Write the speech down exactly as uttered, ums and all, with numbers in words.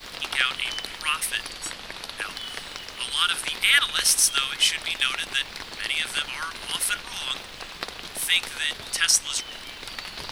taking out a profit. Now, a lot of the analysts, though it should be noted that many of them are often wrong, think that Tesla's